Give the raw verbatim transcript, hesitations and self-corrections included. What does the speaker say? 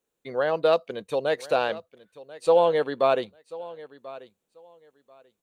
Roundup, and until next time, so long, everybody. So long, everybody. So long, everybody.